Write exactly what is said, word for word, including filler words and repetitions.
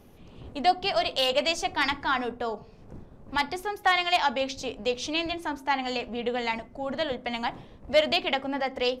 ഇതൊക്കെ ഒരു ഏകദേശ കണക്കാണ് കേട്ടോ. മറ്റ് സംസ്ഥാനങ്ങളെ അപേക്ഷിച്ച് ദക്ഷിണേന്ത്യൻ സംസ്ഥാനങ്ങളിലെ വീടുകളിലാണ് കൂടുതൽ ഉൽപ്പന്നങ്ങൾ വെറുതെ കിടക്കുന്നതത്രേ.